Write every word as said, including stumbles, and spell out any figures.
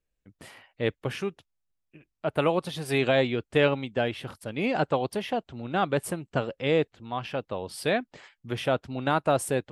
פשוט אתה לא רוצה שזה ייראה יותר מדי שחצני, אתה רוצה שהתמונה בעצם תראה את מה שאתה עושה, ושהתמונה תעשה את